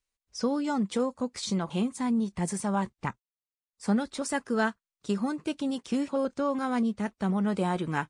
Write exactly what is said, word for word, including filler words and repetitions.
宋四彫刻師の編纂に携わった。その著作は基本的に旧宝刀側に立ったものであるが、